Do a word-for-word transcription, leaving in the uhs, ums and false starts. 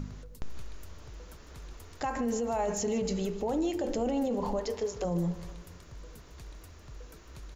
Как называются люди в Японии, которые не выходят из дома?